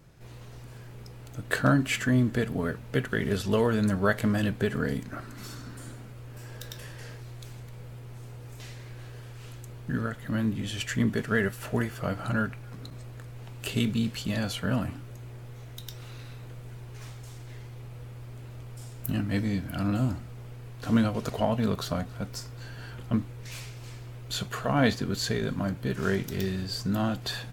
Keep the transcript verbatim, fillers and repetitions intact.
The current stream bitrate is lower than the recommended bitrate. We recommend use a stream bitrate of forty-five hundred K B P S, really. Yeah, maybe, I don't know. Tell me about what the quality looks like. That's, I'm surprised it would say that my bitrate is not